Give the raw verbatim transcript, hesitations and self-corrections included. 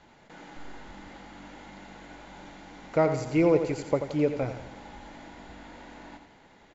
Как сделать из пакета?